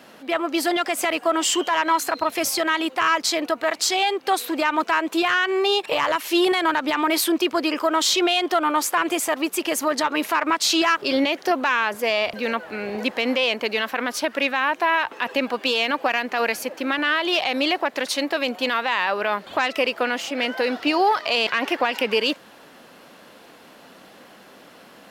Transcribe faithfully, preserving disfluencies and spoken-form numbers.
Abbiamo bisogno che sia riconosciuta la nostra professionalità al cento per cento, studiamo tanti anni e alla fine non abbiamo nessun tipo di riconoscimento nonostante i servizi che svolgiamo in farmacia. Il netto base di uno dipendente di una farmacia privata a tempo pieno, quaranta ore settimanali, è millequattrocentoventinove euro. Qualche riconoscimento in più e anche qualche diritto.